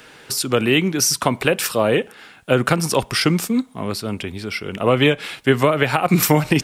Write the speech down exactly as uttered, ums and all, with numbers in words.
zu überlegen. Das ist komplett frei. Du kannst uns auch beschimpfen, aber das wäre natürlich nicht so schön. Aber wir, wir, wir haben vor, nicht